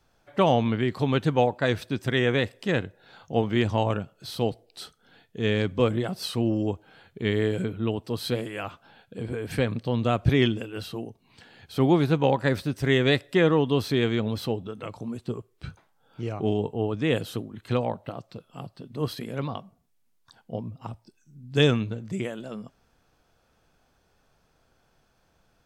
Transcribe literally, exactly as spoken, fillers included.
Om vi kommer tillbaka efter tre veckor och vi har sått, eh, börjat så, eh, låt oss säga femtonde april eller så. Så går vi tillbaka efter tre veckor och då ser vi om sådden har kommit upp. Ja. Och, och det är solklart att, att då ser man om att den delen